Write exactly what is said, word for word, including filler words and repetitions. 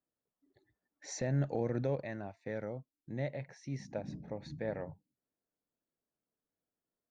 Sen ordo en afero ne ekzistas prospero.